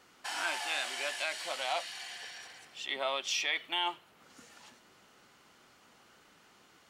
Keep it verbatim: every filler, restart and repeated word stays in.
Alright, there, we got that cut out. See how it's shaped now?